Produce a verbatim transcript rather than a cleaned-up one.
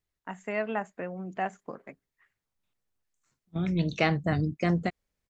hacer las preguntas correctas. Ay, me encanta, me encanta